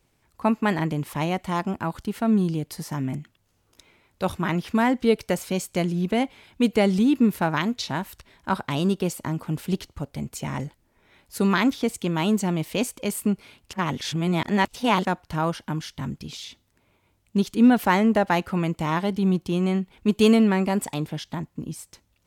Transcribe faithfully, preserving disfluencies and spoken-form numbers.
kommt man an den Feiertagen auch die Familie zusammen. Doch manchmal birgt das Fest der Liebe mit der lieben Verwandtschaft auch einiges an Konfliktpotenzial. So manches gemeinsame Festessen Abtausch am Stammtisch. Nicht immer fallen dabei Kommentare, die mit denen, mit denen man ganz einverstanden ist.